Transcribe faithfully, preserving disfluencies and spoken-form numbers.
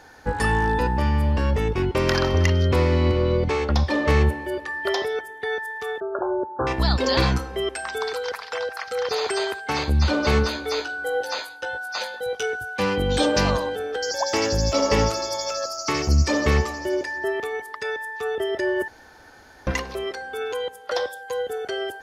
Well done.